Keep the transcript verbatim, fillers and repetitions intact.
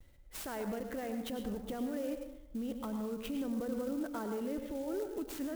cyber क्राईमच्या धोक्यामुळे मी अनोळखी नंबरवरून आलेले फोन उचलत